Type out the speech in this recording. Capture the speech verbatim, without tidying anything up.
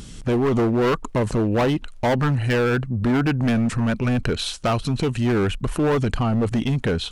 They were the work of the white, auburn-haired, bearded men from Atlantis, thousands of years before the time of the Incas.